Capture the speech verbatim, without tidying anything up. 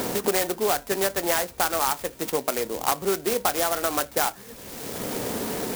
తీసుకునేందుకు అత్యున్నత న్యాయస్థానం ఆసక్తి చూపలేదు. అభివృద్ధి, పర్యావరణం మధ్య